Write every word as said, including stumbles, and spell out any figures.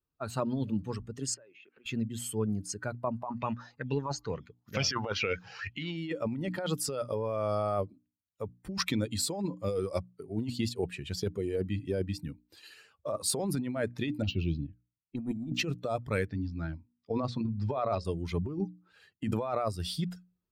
А сам, ну, думаю, боже, потрясающе. Причины бессонницы, как пам-пам-пам. Я был в восторге. Спасибо да. большое. И мне кажется, Пушкина и сон, у них есть общее. Сейчас я, я объясню. Сон занимает треть нашей жизни. И мы ни черта про это не знаем. У нас он два раза уже был, и два раза хит,